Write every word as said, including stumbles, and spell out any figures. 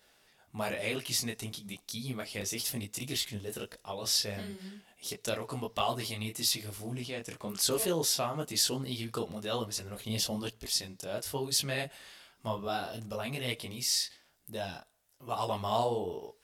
Maar eigenlijk is net, denk ik, de key in wat jij zegt van die triggers kunnen letterlijk alles zijn. Mm-hmm. Je hebt daar ook een bepaalde genetische gevoeligheid. Er komt zoveel samen. Het is zo'n ingewikkeld model. We zijn er nog niet eens honderd procent uit, volgens mij. Maar wat het belangrijke is, dat we allemaal